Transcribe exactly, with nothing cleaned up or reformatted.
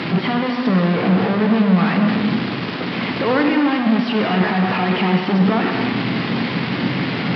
tell the story of Oregon Wine. The Oregon Wine History Archive podcast is brought